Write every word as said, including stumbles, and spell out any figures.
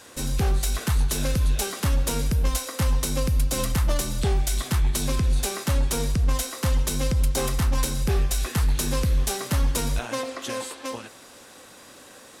I just want